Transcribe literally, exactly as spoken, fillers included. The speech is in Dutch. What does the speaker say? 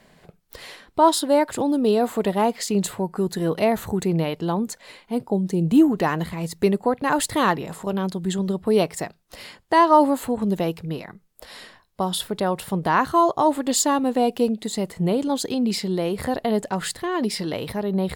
Bas werkt onder meer voor de Rijksdienst voor Cultureel Erfgoed in Nederland en komt in die hoedanigheid binnenkort naar Australië voor een aantal bijzondere projecten. Daarover volgende week meer. Bas vertelt vandaag al over de samenwerking tussen het Nederlands-Indische leger en het Australische leger in negentien